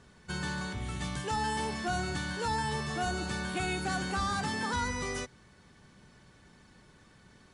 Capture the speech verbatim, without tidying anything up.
Lopen, lopen, geef elkaar een hand.